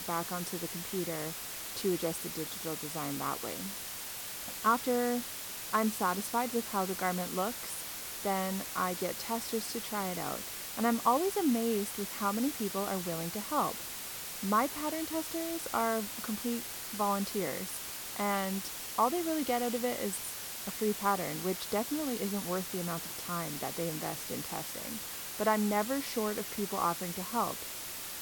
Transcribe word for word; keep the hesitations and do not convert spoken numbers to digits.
back onto the computer to adjust the digital design that way. After I'm satisfied with how the garment looks, then I get testers to try it out. And I'm always amazed with how many people are willing to help. My pattern testers are complete volunteers, and all they really get out of it is a free pattern, which definitely isn't worth the amount of time that they invest in testing. But I'm never short of people offering to help.